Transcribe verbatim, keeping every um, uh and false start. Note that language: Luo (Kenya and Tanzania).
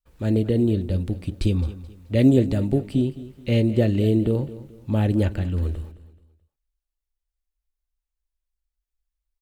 mane Daniel Dambuki timo. Daniel Dambuki en jalendo mar Nyakalondo.